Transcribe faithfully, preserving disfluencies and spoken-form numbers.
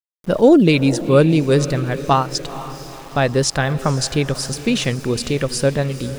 The old lady's worldly wisdom had passed, by this time, from a state of suspicion to a state of certainty.